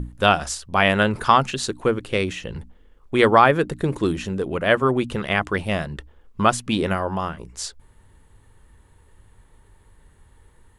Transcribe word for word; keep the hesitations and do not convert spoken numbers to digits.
Thus, by an unconscious equivocation, we arrive at the conclusion that whatever we can apprehend must be in our minds.